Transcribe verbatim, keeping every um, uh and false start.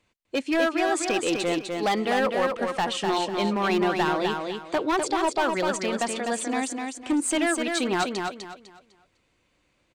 If you're if a real, real estate, estate agent, agent lender, lender, or professional, professional in Moreno, Moreno Valley, Valley that wants that to help our real estate investor listeners, listeners consider, consider reaching, reaching out, out